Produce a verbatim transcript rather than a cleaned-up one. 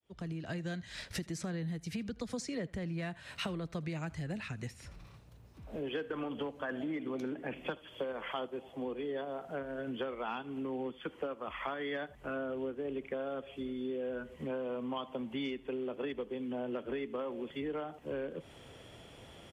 قليل أيضا في اتصال هاتفي بالتفاصيل التالية حول طبيعة هذا الحادث. جد منذ قليل وللأسف حادث مريع نجر عنه ستة ضحايا وذلك في معتمدية الغريبة بين الغريبة وسيرة.